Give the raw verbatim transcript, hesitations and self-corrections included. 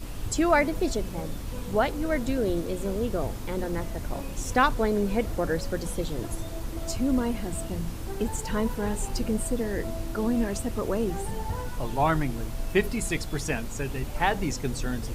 To our division head, what you are doing is illegal and unethical. Stop blaming headquarters for decisions. To my husband, it's time for us to consider going our separate ways. Alarmingly, fifty-six percent said they'd had these concerns